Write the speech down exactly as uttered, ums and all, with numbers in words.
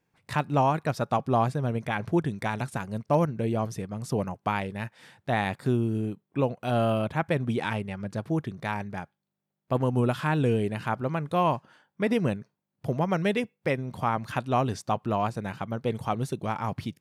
คัทลอสกับสต็อปลอสมันเป็นการพูดถึงการรักษาเงินต้นโดยยอมเสียบางส่วนออกไปนะแต่คือลงเอ่อถ้าเป็น วี ไอ เนี่ยมันจะพูดถึงการแบบประเมินมูลค่าเลยนะครับแล้วมันก็ไม่ได้เหมือนผมว่ามันไม่ได้เป็นความคัทลอสหรือสต็อปลอสนะครับมันเป็นความรู้สึกว่าเอาผิด